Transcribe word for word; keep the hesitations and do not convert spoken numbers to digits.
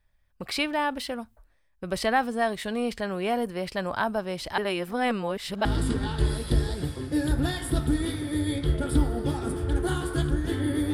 מקשיב לאבא שלו. ובשלב הזה הראשוני יש לנו ילד ויש לנו אבא ויש אלה יברם מוש.